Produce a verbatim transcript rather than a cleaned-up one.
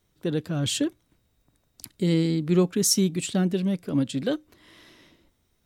karşı e, bürokrasiyi güçlendirmek amacıyla